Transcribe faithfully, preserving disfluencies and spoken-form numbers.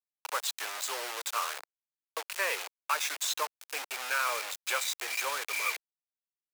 questions all the time. Okay, I should stop thinking now and just enjoy the moment.